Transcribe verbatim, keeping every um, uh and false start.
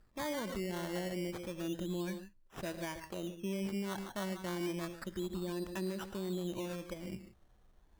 "I will be all right, Mister Ventimore," said Raskin, who was not far gone enough to be beyond understanding or obey.